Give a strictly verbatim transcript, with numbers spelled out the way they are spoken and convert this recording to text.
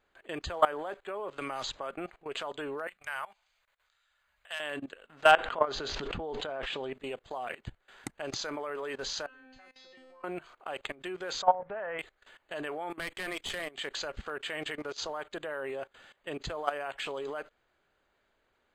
until I let go of the mouse button, which I'll do right now, and that causes the tool to actually be applied. And similarly, the set intensity one, I can do this all day, and it won't make any change except for changing the selected area until I actually let